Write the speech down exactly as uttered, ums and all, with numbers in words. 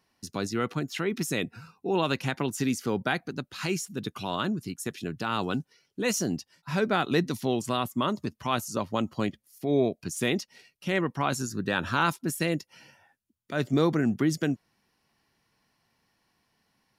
by zero point three percent. All other capital cities fell back, but the pace of the decline, with the exception of Darwin, lessened. Hobart led the falls last month with prices off one point four percent. Canberra prices were down half percent. Both Melbourne and Brisbane